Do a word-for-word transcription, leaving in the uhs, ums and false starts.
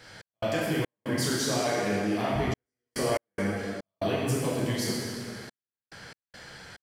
Uh, definitely on the research side and the on-page side, and uh, Layton's about to do some